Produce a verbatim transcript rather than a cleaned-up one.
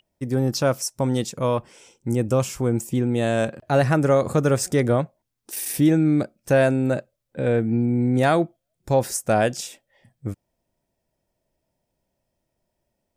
Nie trzeba wspomnieć o niedoszłym filmie Alejandro Jodorowskiego. Film ten y, miał powstać w